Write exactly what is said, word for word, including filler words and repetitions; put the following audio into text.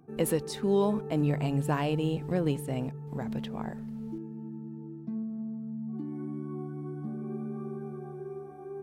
is a tool in your anxiety-releasing repertoire.